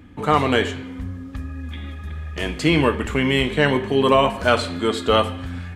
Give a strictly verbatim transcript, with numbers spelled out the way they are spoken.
Combination. And teamwork between me and Cameron, we pulled it off. That's some good stuff.